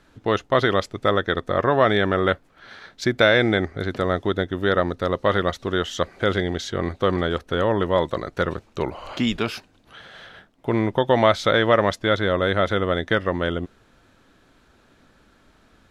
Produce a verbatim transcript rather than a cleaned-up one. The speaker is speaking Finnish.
Pois Pasilasta tällä kertaa Rovaniemelle. Sitä ennen esitellään kuitenkin vieraamme täällä Pasilan studiossa Helsingin mission toiminnanjohtaja Olli Valtonen. Tervetuloa. Kiitos. Kun koko maassa ei varmasti asia ole ihan selvä, niin kerro meille.